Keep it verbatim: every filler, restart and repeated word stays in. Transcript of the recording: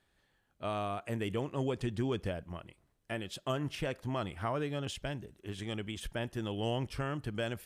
uh, and they don't know what to do with that money, and it's unchecked money, how are they going to spend it? Is it going to be spent in the long term to benefit